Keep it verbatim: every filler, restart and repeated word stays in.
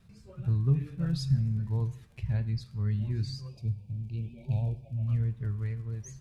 The loafers and golf caddies were used to hanging out near the railways.